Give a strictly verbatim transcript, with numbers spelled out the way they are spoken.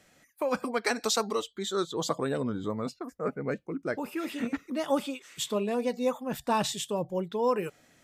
Έχουμε κάνει τόσα μπρος πίσω όσα χρόνια γνωριζόμαστε. Αυτό το θέμα έχει πολύ πλάκα. Όχι, όχι, ναι, όχι. Στο λέω γιατί έχουμε φτάσει στο απόλυτο όριο.